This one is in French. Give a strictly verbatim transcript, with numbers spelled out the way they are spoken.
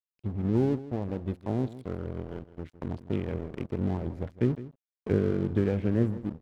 du boulot, pour la défense, euh, que je commençais euh, également à exercer, euh, de la jeunesse